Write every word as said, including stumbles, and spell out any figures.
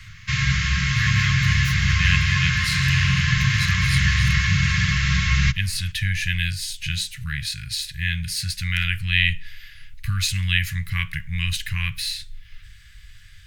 Institution is just racist and systematically, personally, from cop to most cops